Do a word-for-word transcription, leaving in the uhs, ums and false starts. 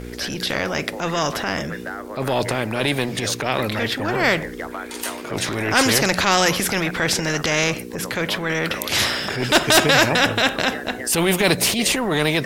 teacher, like, of all time. Of all time, not even just Scotland. Coach like Woodard. Coach Woodard. I'm just going to call it. He's going to be person of the day, this Coach Woodard. Could, could happen. So we've got a teacher. We're going to get